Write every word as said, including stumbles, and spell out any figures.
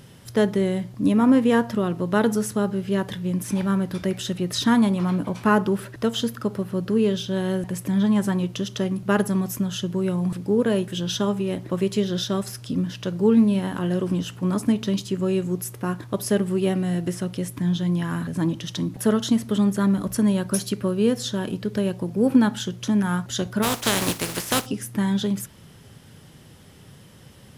Wtedy nie mamy wiatru albo bardzo słaby wiatr, więc nie mamy tutaj przewietrzania, nie mamy opadów. To wszystko powoduje, że te stężenia zanieczyszczeń bardzo mocno szybują w górę i w Rzeszowie, w powiecie rzeszowskim szczególnie, ale również w północnej części województwa obserwujemy wysokie stężenia zanieczyszczeń. Corocznie sporządzamy oceny jakości powietrza i tutaj jako główna przyczyna przekroczeń i tych wysokich stężeń